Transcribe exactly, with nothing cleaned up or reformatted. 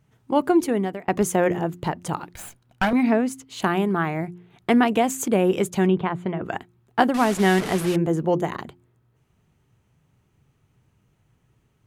Welcome to another episode of Pep Talks. I'm your host, Cheyenne Meyer, and my guest today is Tony Casanova, otherwise known as the Invisible Dad.